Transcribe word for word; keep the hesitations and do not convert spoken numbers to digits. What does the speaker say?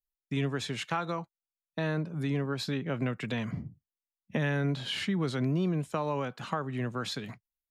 the University of Chicago, and the University of Notre Dame. And she was a Nieman Fellow at Harvard University.